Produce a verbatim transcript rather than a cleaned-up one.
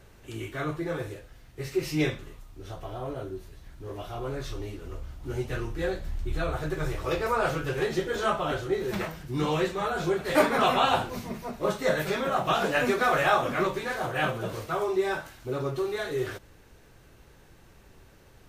Y Carlos Pina me decía, es que siempre nos apagaban las luces, nos bajaban el sonido, ¿no? Nos interrumpían, y claro, la gente me decía, joder, qué mala suerte tenéis, siempre se nos apaga el sonido. Y decía, no es mala suerte, es que me lo apagan. Hostia, es que me lo apagan, ya el tío cabreado, el Carlos Pina cabreado, me lo contaba un día, me lo contó un día y dije,